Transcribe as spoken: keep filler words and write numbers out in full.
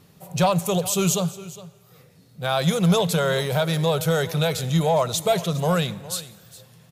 John Philip Sousa. Now, you in the military, have any military connections, you are, and especially the Marines.